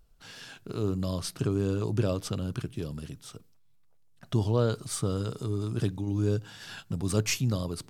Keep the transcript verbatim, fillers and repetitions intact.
nástroje obrácené proti Americe. Tohle se reguluje nebo začíná ve